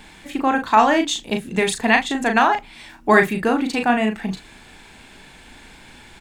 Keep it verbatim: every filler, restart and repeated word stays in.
if you go to college, if there's connections or not, or if you go to take on an apprenticeship.